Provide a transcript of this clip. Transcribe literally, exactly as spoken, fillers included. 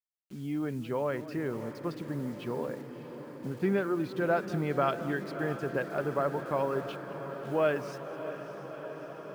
you enjoy too. It's supposed to bring you joy. And the thing that really stood out to me about your experience at that other Bible college was